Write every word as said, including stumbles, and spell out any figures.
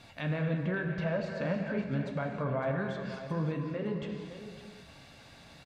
and have endured tests and treatments by providers who have admitted to